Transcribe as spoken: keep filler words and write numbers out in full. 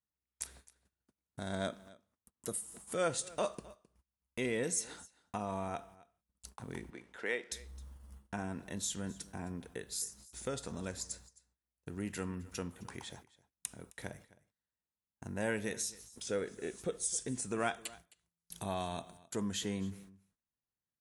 Uh, the first up is uh, we, we create an instrument, and it's first on the list, the Redrum drum computer. Okay, and there it is. So it, it puts into the rack our drum machine,